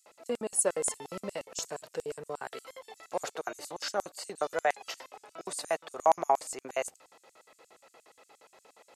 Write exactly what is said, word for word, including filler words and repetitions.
Svi se zanime šta je to januari. Poštovani slušalci, dobro večer. U svetu Roma, osim vesti